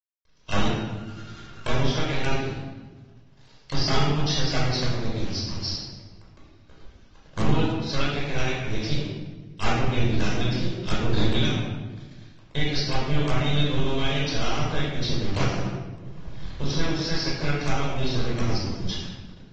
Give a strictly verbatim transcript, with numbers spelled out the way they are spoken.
तो शाम को छह साढ़े छह बजे के आसपास हम लोग सड़क के किनारे खड़े थे, ऑटो के इंतजार में थे। ऑटो घर मिला, एक स्कॉर्पियो गाड़ी में दो लोग आए, चार का एक पीछे बैठा था। उसने उससे सेक्टर अठारह उन्नीस होने का रास्ता पूछा।